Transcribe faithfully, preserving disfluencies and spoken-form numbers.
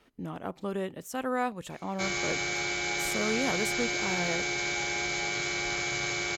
not uploaded, et cetera, which I honor. But so yeah, this week I